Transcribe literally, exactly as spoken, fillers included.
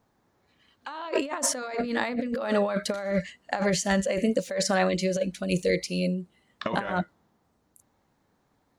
Uh, yeah, so I mean, I've been going to Warped Tour ever since. I think the first one I went to was like twenty thirteen. Okay. Um,